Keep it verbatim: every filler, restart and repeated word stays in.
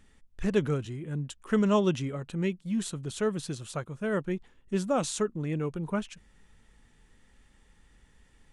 pedagogy and criminology are to make use of the services of psychotherapy is thus certainly an open question.